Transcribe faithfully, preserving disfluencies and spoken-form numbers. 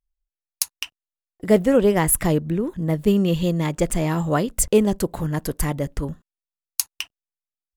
Gathururi ga sky blue na thĩinĩ hena njata ya white ĩna tũkona tũtandatũ.